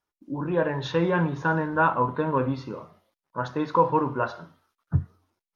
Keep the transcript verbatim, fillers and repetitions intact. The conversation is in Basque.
Urriaren seian izanen da aurtengo edizioa, Gasteizko Foru Plazan.